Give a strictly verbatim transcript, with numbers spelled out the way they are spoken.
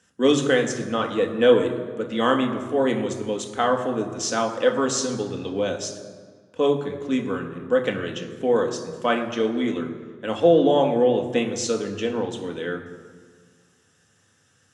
Rosecrans did not yet know it, but the army before him was the most powerful that the South ever assembled in the West. Polk and Cleburne and Breckinridge and Forrest and Fighting Joe Wheeler and a whole long roll of famous Southern generals were there.